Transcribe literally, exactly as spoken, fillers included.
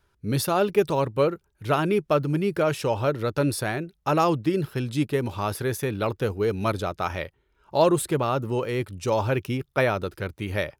مثال کے طور پر، رانی پدمنی کا شوہر رتن سین علاؤالدین خلجی کے محاصرے سے لڑتے ہوئے مر جاتا ہے اور اس کے بعد وہ ایک جوہر کی قیادت کرتی ہے۔